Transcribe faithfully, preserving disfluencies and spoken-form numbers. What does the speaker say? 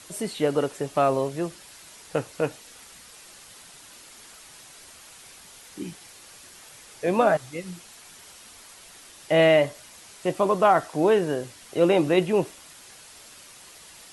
Assisti agora que você falou, viu? Eu imagino. É, você falou da coisa, eu lembrei de um